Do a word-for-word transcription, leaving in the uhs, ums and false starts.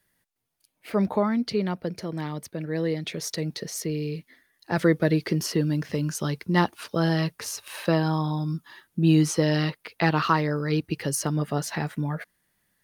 From quarantine up until now, it's been really interesting to see everybody consuming things like Netflix, film, music at a higher rate because some of us have more